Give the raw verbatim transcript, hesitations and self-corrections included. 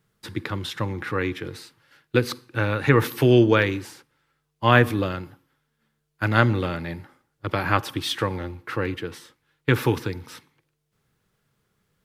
to become strong and courageous. Let's. Uh, here are four ways I've learned and am learning about how to be strong and courageous. Here are four things.